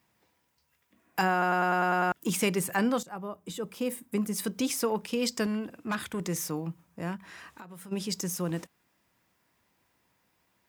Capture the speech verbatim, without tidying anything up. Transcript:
Äh, ich sehe das anders, aber ist okay, wenn das für dich so okay ist, dann mach du das so. Ja? Aber für mich ist das so nicht.